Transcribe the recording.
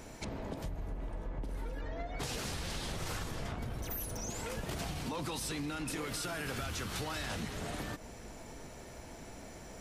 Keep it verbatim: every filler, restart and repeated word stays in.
Locals seem none too excited about your plan.